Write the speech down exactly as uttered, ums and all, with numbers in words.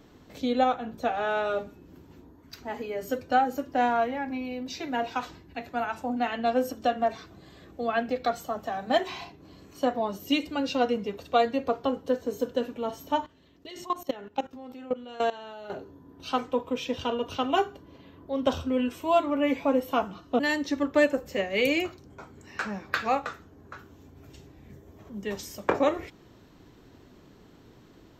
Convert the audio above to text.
كيلة نتاع ها هي زبده زبده يعني ماشي مالحه، حنا كما نعرفوا هنا عندنا غير الزبده المالحه، وعندي قرصه تاع ملح صافون. الزيت مانيش غادي ندير، كنت باغي ندير بطلت درت الزبده في بلاصتها. ليسونسيال نقدموا نديروا نخلطوا كلشي خلط خلط وندخلوا للفور ونريحوا ريصانا. انا نجيب البيض تاعي ها هو، ندير السكر